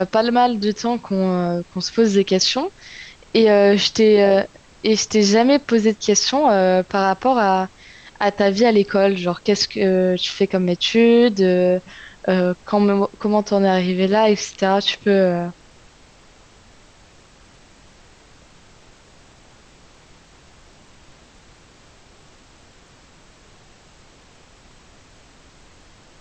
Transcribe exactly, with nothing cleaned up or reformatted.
pas le mal de temps qu'on euh, qu'on se pose des questions. Et euh, je t'ai euh, et je t'ai jamais posé de questions euh, par rapport à, à ta vie à l'école. Genre, qu'est-ce que euh, tu fais comme études, euh, euh, quand, comment t'en es arrivé là, et cetera. Tu peux. euh,